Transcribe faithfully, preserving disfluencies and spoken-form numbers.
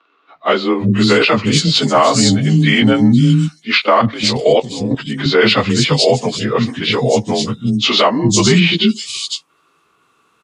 Also gesellschaftliche Szenarien, in denen die staatliche Ordnung, die gesellschaftliche Ordnung, die öffentliche Ordnung zusammenbricht